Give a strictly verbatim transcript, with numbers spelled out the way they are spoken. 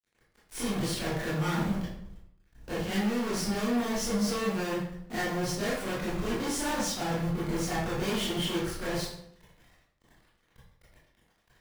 seemed to strike her mind. But Henry was no nice and sober, and was therefore completely satisfied with the disapprobation she expressed